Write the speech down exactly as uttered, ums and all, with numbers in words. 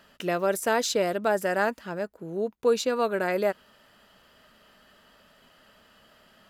फाटल्या वर्सा शॅर बाजारांत हांवें खूब पयशे वगडायल्यात.